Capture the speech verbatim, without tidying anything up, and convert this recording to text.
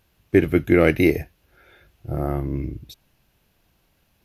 bit of a good idea. Um,